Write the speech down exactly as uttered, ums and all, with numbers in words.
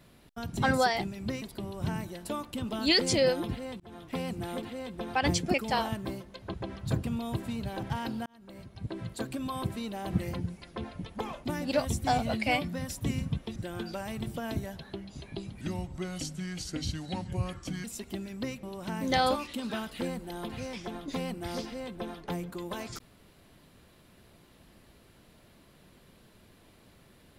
On what? YouTube? Why don't you put TikTok? You don't? Oh, okay. No.